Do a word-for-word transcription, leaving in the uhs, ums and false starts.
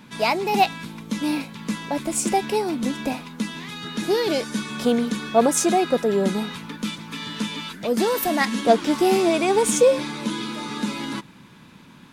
ヤンデレ。ねえ、私だけを見て。クール。君、面白いこと言うね。お嬢様。ご機嫌うるわしい。